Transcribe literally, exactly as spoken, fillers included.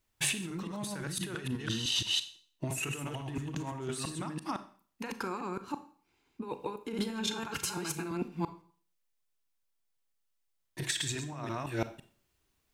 Le film commence à six heures trente. On se donne rendez-vous devant le cinéma. Ah, d'accord. Bon, oh, eh bien, je vais partir maintenant. Excusez-moi, hein.